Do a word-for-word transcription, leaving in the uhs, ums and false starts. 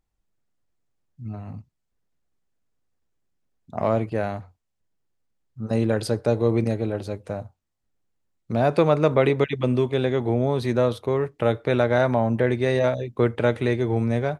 हम्म। और क्या। नहीं लड़ सकता, कोई भी नहीं आके लड़ सकता। मैं तो मतलब बड़ी बड़ी बंदूकें लेके घूमूं, सीधा उसको ट्रक पे लगाया, माउंटेड किया, या कोई ट्रक लेके घूमने का।